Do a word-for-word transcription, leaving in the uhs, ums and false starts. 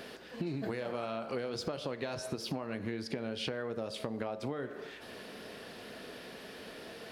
We have a we have a special guest this morning who's going to share with us from God's Word.